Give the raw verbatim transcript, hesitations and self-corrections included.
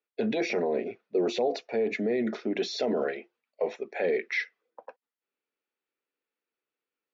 Additionally, the results page may include a summary of the page.